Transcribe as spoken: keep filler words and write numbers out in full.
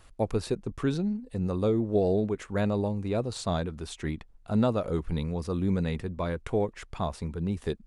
Opposite the prison, in the low wall which ran along the other side of the street, another opening was illuminated by a torch passing beneath it.